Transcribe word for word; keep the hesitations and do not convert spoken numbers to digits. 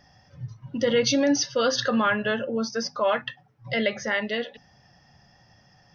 The regiment's first commander was the Scot Alexander.